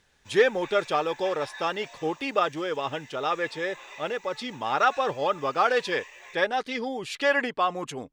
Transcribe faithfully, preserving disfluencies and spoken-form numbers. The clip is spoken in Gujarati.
જે મોટરચાલકો રસ્તાની ખોટી બાજુએ વાહન ચલાવે છે અને પછી મારા પર હોર્ન વગાડે છે, તેનાથી હું ઉશ્કેરણી પામું છું.